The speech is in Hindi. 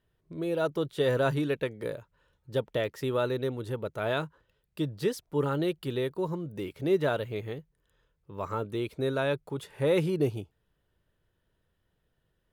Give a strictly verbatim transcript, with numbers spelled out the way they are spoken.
मेरा तो चेहरा ही लटक गया जब टैक्सी वाले ने मुझे बताया कि जिस पुराने किले को हम देखने जा रहे हैं, वहाँ देखने लायक कुछ है ही नहीं।